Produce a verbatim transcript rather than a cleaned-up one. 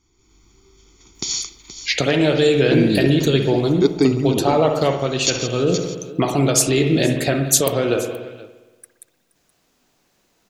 Strenge Regeln, Erniedrigungen und brutaler körperlicher Drill machen das Leben im Camp zur Hölle.